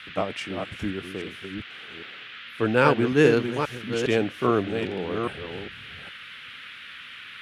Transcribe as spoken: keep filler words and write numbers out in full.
about you through your faith. For now we live, we stand firm in the Lord.